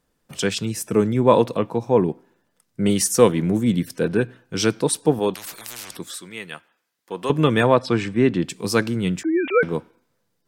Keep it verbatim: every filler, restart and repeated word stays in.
wcześniej stroniła od alkoholu. Miejscowi mówili wtedy, że to z powodów wyrzutów sumienia. Podobno miała coś wiedzieć o zaginięciu Jerzego.